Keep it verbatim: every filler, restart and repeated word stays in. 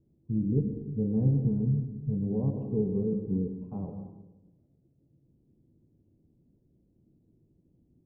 He lifts the lantern and walks over to his house.